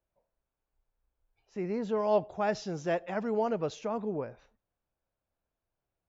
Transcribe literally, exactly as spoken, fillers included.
See, these are all questions that every one of us struggle with.